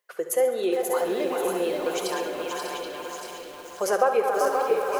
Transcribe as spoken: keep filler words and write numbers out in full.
Chwyceni jej uchytnymi umiejętnościami. Po zabawie w kotki